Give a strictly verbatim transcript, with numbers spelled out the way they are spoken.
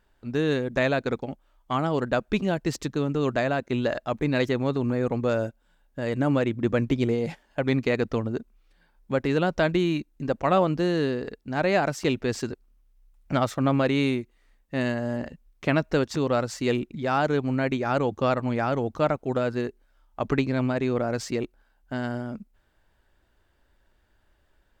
வந்து டயலாக் இருக்கும். ஆனால் ஒரு டப்பிங் ஆர்டிஸ்ட்டுக்கு வந்து ஒரு டயலாக் இல்லை அப்படின்னு நினைக்கும் போது உண்மையாக ரொம்ப என்ன மாதிரி இப்படி பண்ணிட்டீங்களே அப்படின்னு கேட்க தோணுது. பட் இதெல்லாம் தாண்டி இந்த படம் வந்து நிறைய அரசியல் பேசுது. நான் சொன்ன மாதிரி கிணத்தை வச்சு ஒரு அரசியல், யார் முன்னாடி யார் உட்காரணும் யார் உட்காரக்கூடாது அப்படிங்கிற மாதிரி ஒரு அரசியல்.